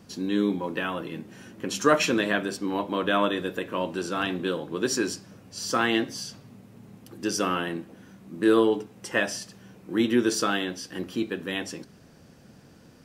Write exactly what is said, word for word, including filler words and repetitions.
It's a new modality. In construction, they have this modality that they call design build. Well, this is science, design, build, test, redo the science, and keep advancing.